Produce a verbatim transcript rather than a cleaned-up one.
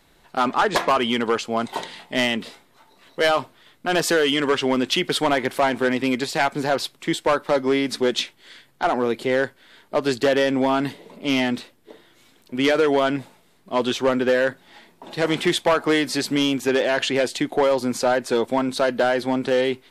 Um, I just bought a universal one, and, well, not necessarily a universal one, the cheapest one I could find for anything. It just happens to have two spark plug leads, which I don't really care. I'll just dead end one, and the other one I'll just run to there. Having two spark leads just means that it actually has two coils inside, so if one side dies one day,